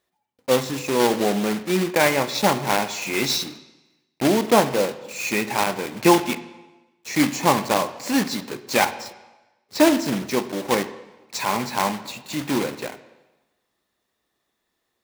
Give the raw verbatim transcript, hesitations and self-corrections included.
而是说我们应该要向他学习，不断的学他的优点，去创造自己的价值，这样子你就不会常常去嫉妒人家。